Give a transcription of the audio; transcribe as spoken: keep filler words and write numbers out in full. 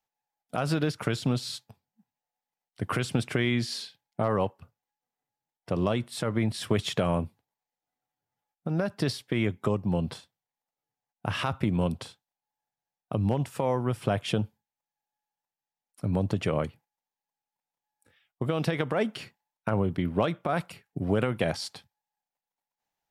as it is Christmas, the Christmas trees are up, the lights are being switched on, and let this be a good month, a happy month, a month for reflection, a month of joy. We're going to take a break, and we'll be right back with our guest.